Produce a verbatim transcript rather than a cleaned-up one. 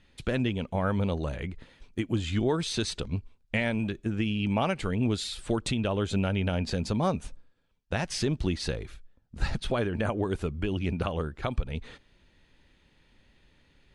spending an arm and a leg. It was your system, and the monitoring was fourteen dollars and ninety-nine cents a month. That's SimpliSafe. That's why they're now worth a billion dollar company.